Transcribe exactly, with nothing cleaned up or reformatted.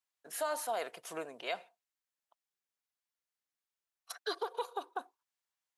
스와스와 이렇게 부르는 게요?